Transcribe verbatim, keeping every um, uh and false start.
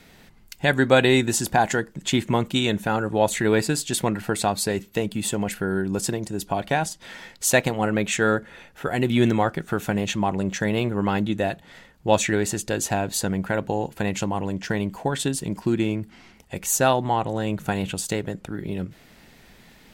Hey everybody, this is Patrick, the Chief Monkey and founder of Wall Street Oasis. Just wanted to first off say thank you so much for listening to this podcast. Second, wanted to make sure for any of you in the market for financial modeling training, remind you that Wall Street Oasis does have some incredible financial modeling training courses, including Excel modeling, financial statement through, you know,